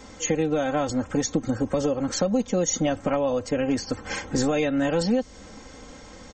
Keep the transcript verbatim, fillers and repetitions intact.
Череда разных преступных и позорных событий осенью от провала террористов из военной разведки.